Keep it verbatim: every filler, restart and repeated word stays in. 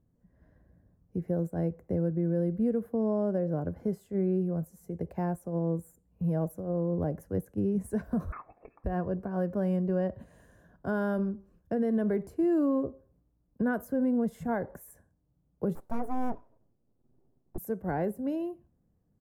He feels like they would be really beautiful. There's a lot of history. He wants to see the castles. He also likes whiskey, so that would probably play into it. Um, and then number two, not swimming with sharks, which doesn't surprise me.